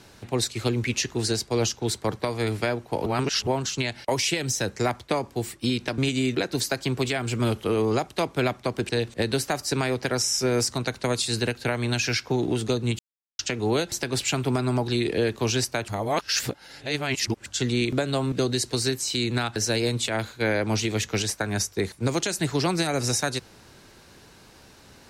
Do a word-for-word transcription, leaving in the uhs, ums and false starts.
polskich olimpijczyków w zespole szkół sportowych w Ełku łącznie osiemset laptopów i tam mieli letów z takim podziałem, że mają to laptopy, laptopy. Dostawcy mają teraz skontaktować się z dyrektorami naszych szkół, uzgodnić szczegóły. Z tego sprzętu będą mogli korzystać, czyli będą do dyspozycji na zajęciach możliwość korzystania z tych nowoczesnych urządzeń, ale w zasadzie